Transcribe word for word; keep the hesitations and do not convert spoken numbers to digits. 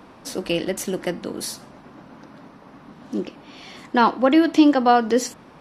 Okay, let's look at those. Okay, now what do you think about this